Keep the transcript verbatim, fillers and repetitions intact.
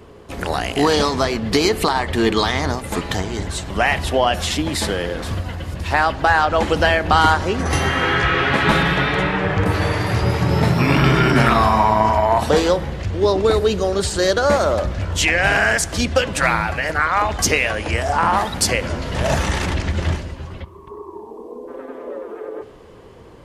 Atlanta. Well, they did fly her to Atlanta for tests. That's what she says. How about over there by here? No. Bill, well, where are we going to set up? Just keep it driving. I'll tell you. I'll tell you.